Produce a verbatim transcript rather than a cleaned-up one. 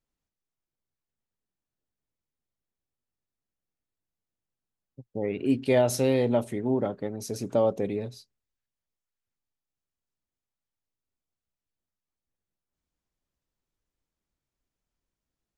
Ok, ¿y qué hace la figura que necesita baterías?